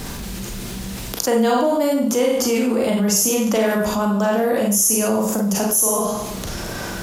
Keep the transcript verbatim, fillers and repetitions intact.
The noblemen did do and received thereupon letter and seal from Tetzel.